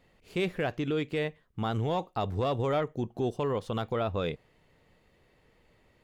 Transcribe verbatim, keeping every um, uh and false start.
শেষ ৰাতিলৈকে মানুহক আঁভুৱা ভৰাৰ কূট-কৌশল ৰচনা কৰা হয়।